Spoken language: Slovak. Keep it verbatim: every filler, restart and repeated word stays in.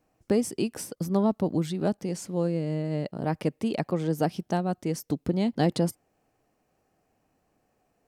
SpaceX znova používa tie svoje rakety, akože zachytáva tie stupne. Najčastejšie